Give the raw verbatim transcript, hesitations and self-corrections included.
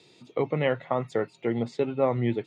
open-air concerts during the Citadel Music